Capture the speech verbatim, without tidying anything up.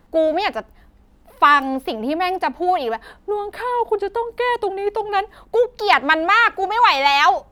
กูไม่อยากจะฟังสิ่งที่แม่งจะพูดอีกแล้วรวงข้าวคุณจะต้องแก้ตรงนี้ตรงนั้นกูเกลียดมันมากกูไม่ไหวแล้ว